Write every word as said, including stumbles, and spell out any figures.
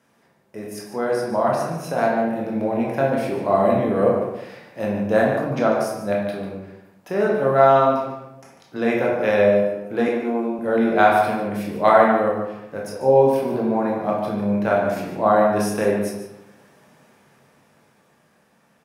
It squares Mars and Saturn in the morning time if you are in Europe, and then conjuncts Neptune till around late, uh, late noon, early afternoon if you are in Europe. That's all through the morning up to noontime if you are in the States.